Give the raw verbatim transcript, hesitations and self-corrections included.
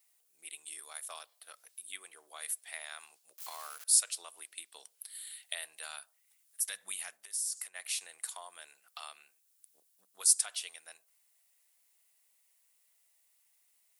meeting you. I thought uh, you and your wife, Pam, are such lovely people. And uh, it's that we had this connection in common um, was touching. And then